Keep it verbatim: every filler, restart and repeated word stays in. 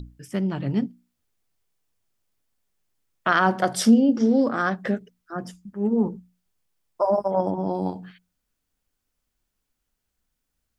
센 날에는? 아, 아 중부. 아, 그, 아, 중부. 어,